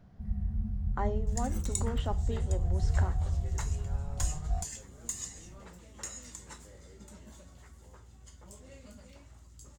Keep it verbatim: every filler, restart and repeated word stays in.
I want to go shopping in Muscat.